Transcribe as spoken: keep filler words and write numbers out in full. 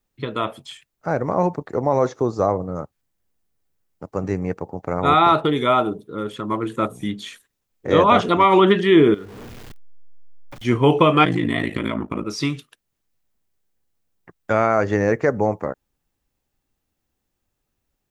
Que é Daft? Ah, era uma roupa, que- uma loja que eu usava na, na pandemia pra comprar roupa. Ah, tô ligado. Eu chamava de Dafit. É, Eu da acho que é uma Fit. loja de, de roupa mais genérica, né? Uma parada assim. Ah, genérico é bom, pá.